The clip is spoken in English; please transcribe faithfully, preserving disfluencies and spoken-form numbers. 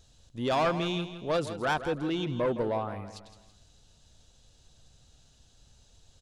The army was rapidly mobilized.